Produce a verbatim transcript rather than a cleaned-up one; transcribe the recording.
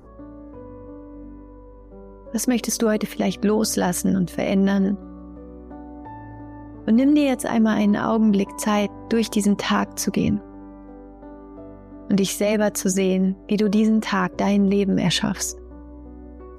Was möchtest du heute vielleicht loslassen und verändern? Und nimm dir jetzt einmal einen Augenblick Zeit, durch diesen Tag zu gehen und dich selber zu sehen, wie du diesen Tag, dein Leben erschaffst.